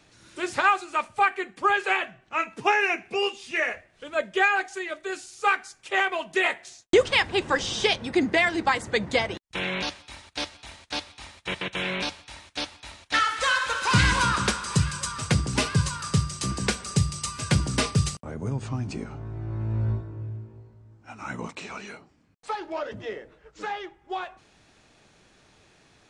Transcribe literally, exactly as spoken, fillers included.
This house is a fucking prison! On planet bullshit! In the galaxy of this sucks camel dicks! You can't pay for shit! You can barely buy spaghetti! I will find you. And I will kill you. Say what again? Say what?